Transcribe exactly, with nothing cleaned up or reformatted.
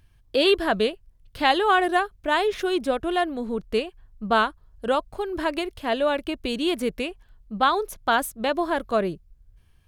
এইভাবে, খেলোয়াড়রা প্রায়শই জটলার মুহূর্তে বা রক্ষণভাগের খেলোয়াড়কে পেরিয়ে যেতে বাউন্স পাস ব্যবহার করে।